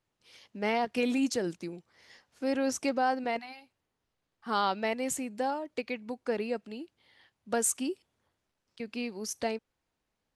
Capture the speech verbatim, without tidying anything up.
मैं अकेली ही चलती हूँ। फिर उसके बाद मैंने, हाँ मैंने सीधा टिकट बुक करी अपनी बस की, क्योंकि उस टाइम